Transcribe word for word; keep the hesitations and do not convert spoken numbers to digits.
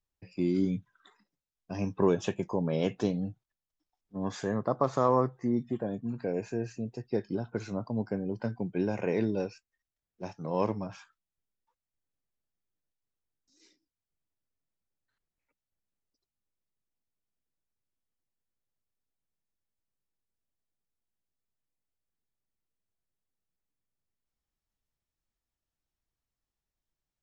Aquí, las imprudencias que cometen. No sé, ¿no te ha pasado a ti que también como que a veces sientes que aquí las personas como que no le gustan cumplir las reglas, las normas?